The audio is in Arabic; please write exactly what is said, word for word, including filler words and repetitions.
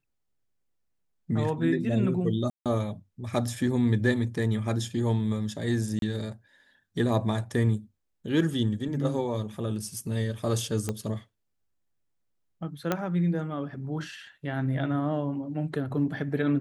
هو بيخلي بيدير اللعيبة النجوم. كلها محدش فيهم متضايق من التاني، محدش فيهم مش عايز ي- يلعب مع التاني. غير فيني، فيني ده مم. هو الحالة الاستثنائية، الحالة الشاذة بصراحة. بصراحة فيني ده ما بحبوش، يعني أنا اه ممكن أكون بحب ريال